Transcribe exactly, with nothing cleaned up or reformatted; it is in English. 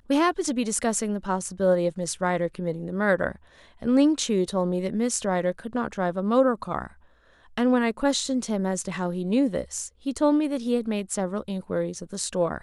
We happened to be discussing the possibility of Miss Ryder committing the murder, and Ling Chu told me that Miss Ryder could not drive a motor car. And when I questioned him as to how he knew this, he told me that he had made several inquiries at the store.